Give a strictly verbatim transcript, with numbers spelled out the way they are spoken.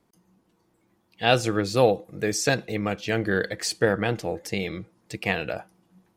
As a result, they sent a much younger "experimental" team to Canada.